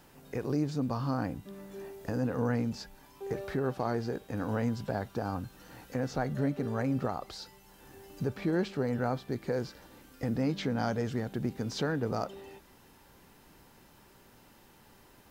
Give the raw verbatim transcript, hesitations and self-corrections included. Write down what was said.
it leaves them behind. And then it rains, it purifies it, and it rains back down. And it's like drinking raindrops. The purest raindrops, because in nature nowadays we have to be concerned about